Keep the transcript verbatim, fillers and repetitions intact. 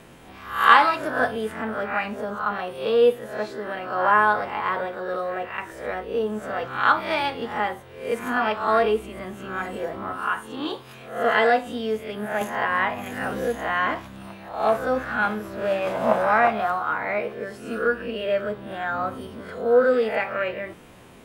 I like to put these kind of like rhinestones on my face, especially when I go out. Like I add like a little like extra thing to like my outfit because it's kind of like holiday season, so you want to be like more costumey. So I like to use things like that, and it comes with that. Also comes with more nail art. If you're super creative with nails, you can totally decorate your